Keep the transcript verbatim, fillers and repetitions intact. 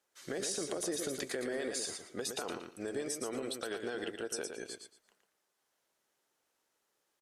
Mēs esam pazīstami tikai mēnesi. Bez tam neviens no mums tagad negrib precēties.